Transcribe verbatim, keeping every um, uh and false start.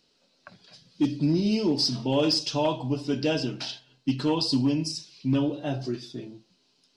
It kneels boys talk with the desert, because the winds know everything.